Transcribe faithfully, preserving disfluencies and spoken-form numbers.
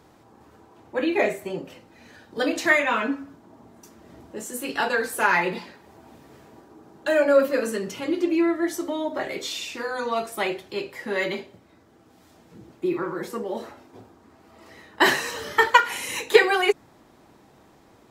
What do you guys think? Let me try it on. This is the other side. I don't know if it was intended to be reversible, but it sure looks like it could be reversible. Kimberly